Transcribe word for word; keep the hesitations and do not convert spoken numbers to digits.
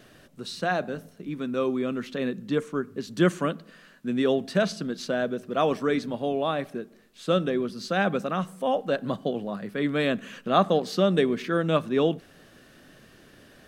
The Sabbath, even though we understand it different, it's different than the Old Testament Sabbath, but I was raised my whole life that Sunday was the Sabbath, and I thought that my whole life, amen, and I thought Sunday was sure enough the Old